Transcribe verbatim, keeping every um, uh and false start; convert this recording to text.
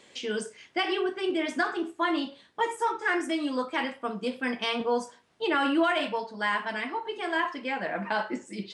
issues that you would think there's nothing funny, but sometimes when you look at it from different angles, you know, you are able to laugh, and I hope we can laugh together about this issue.